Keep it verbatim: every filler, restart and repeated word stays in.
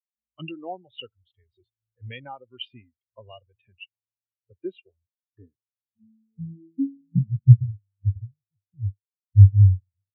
Under normal circumstances, it may not have received a lot of attention, but this one did.